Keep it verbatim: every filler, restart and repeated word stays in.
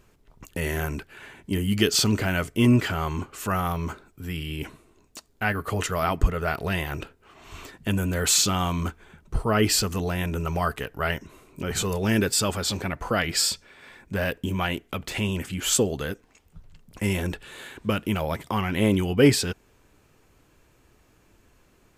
and, you know, you get some kind of income from the agricultural output of that land. And then there's some price of the land in the market, right? Like, so the land itself has some kind of price that you might obtain if you sold it. And, but, you know, like on an annual basis,